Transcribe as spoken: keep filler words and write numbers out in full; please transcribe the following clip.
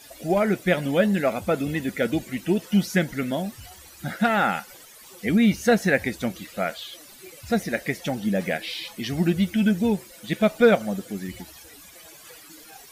Quoi, le Père Noël ne leur a pas donné de cadeau plus tôt, tout simplement? Ah! Et oui, ça c'est la question qui fâche. Ça c'est la question qui la gâche. Et je vous le dis tout de go, j'ai pas peur moi de poser les questions.